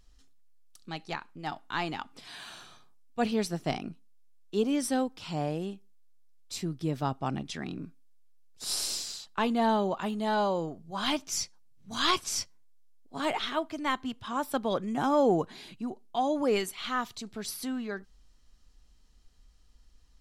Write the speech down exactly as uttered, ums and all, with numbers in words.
I'm like, yeah, no, I know. But here's the thing. It is okay to give up on a dream. I know, I know. What? What? What? How can that be possible? No, you always have to pursue your